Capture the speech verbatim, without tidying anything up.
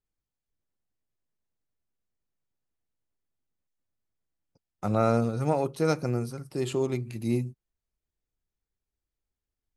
انا زي ما قلت لك، انا نزلت شغل الجديد.